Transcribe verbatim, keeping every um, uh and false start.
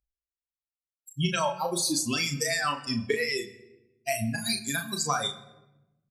you know, I was just laying down in bed at night, and I was like,